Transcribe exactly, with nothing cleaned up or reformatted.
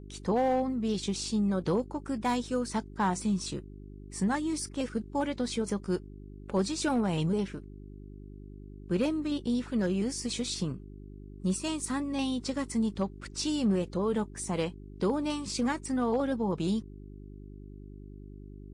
キトーンビー出身の同国代表サッカー選手。砂ユスケフッポルト所属。ポジションは エムエフ。ブレンビーイーフのユース出身。にせんさんねんいちがつにトップチームへ登録され、同年しがつのオールボー ビー